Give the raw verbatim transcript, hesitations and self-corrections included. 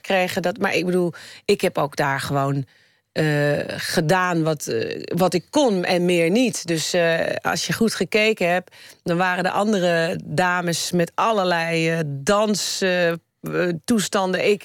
krijgen dat. Maar ik bedoel, ik heb ook daar gewoon uh, gedaan wat, uh, wat ik kon en meer niet. Dus uh, als je goed gekeken hebt, dan waren de andere dames met allerlei uh, dans. Uh, toestanden. Ik